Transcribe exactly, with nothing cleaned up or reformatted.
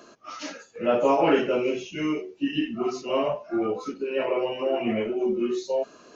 La parole est à Monsieur Philippe Gosselin, pour soutenir l'amendement numéro deux cent.